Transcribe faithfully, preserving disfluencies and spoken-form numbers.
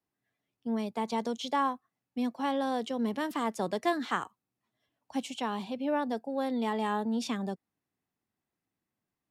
因为大家都知道，没有快乐就没办法走得更好。快去找 Happy Run 的顾问聊聊你想的